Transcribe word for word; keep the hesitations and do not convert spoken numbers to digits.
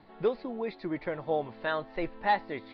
Those who wished to return home found safe passage